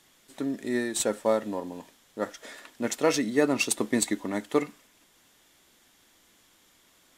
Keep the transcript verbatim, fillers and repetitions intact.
i Sapphire normalno. Znači traži jedan šestopinski konektor.